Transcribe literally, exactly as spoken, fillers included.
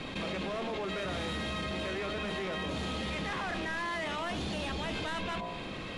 para que podamos volver a él. Que Dios le bendiga a todos. Esta jornada de hoy que llamó el Papa